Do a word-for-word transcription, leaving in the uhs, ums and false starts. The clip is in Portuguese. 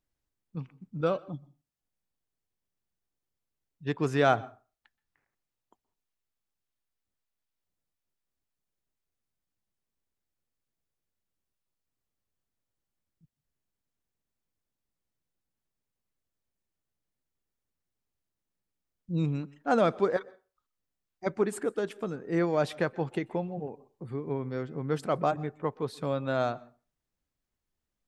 Não. De cozinhar. Uhum. Ah, não, é por, é, é por isso que eu tô te falando. Eu acho que é porque como o, o meu, o meus trabalhos me proporciona